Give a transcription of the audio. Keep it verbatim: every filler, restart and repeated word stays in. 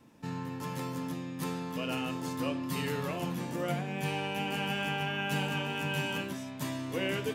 but I'm stuck here on the grass where the